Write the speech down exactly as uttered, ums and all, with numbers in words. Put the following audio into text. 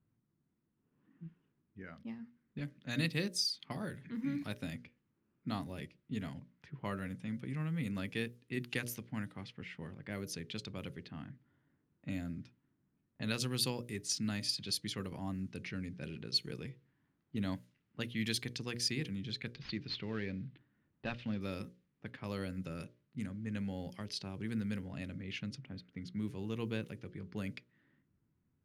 Yeah. Yeah. Yeah. And it hits hard, mm-hmm. I think. Not like, you know, too hard or anything, but you know what I mean? Like it, it gets the point across for sure. Like I would say just about every time. And and as a result, it's nice to just be sort of on the journey that it is really. You know, like you just get to like see it and you just get to see the story and definitely the the color and the, you know, minimal art style, but even the minimal animation. Sometimes things move a little bit, like there'll be a blink